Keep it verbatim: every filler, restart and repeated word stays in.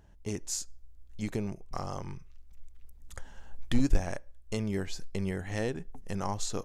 it's you can um, do that in your in your head and also